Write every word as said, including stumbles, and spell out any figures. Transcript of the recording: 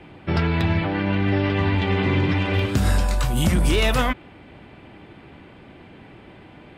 You give 'em